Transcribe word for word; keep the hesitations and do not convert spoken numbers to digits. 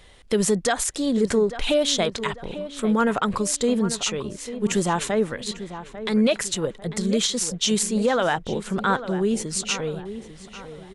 There was a dusky little pear-shaped apple from one of Uncle Stephen's trees, which was our favourite, and next to it a delicious, juicy yellow apple from Aunt Louisa's tree.